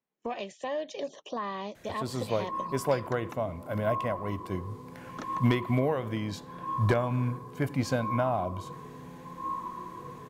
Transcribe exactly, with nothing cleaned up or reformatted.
For a surge in supply, the opposite this is like happens. It's like great fun. I mean, I can't wait to make more of these dumb fifty cent knobs.